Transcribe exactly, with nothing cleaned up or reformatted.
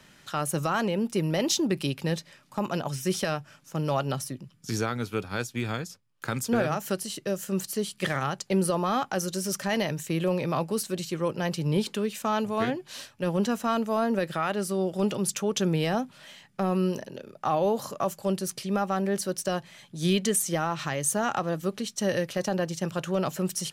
Straße wahrnimmt, den Menschen begegnet, kommt man auch sicher von Norden nach Süden. Sie sagen, es wird heiß. Wie heiß? Kann's werden? Naja, vierzig, fünfzig Grad im Sommer. Also das ist keine Empfehlung. Im August würde ich die Route neunzig nicht durchfahren wollen okay. oder runterfahren wollen, weil gerade so rund ums Tote Meer, ähm, auch aufgrund des Klimawandels wird es da jedes Jahr heißer. Aber wirklich te- klettern da die Temperaturen auf fünfzig